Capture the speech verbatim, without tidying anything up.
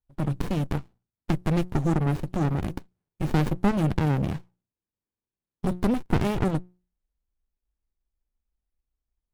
Otanut siitä, että Mikko hurmaisi tuomarit ja saisi paljon ääniä. Mutta Mikko ei ollut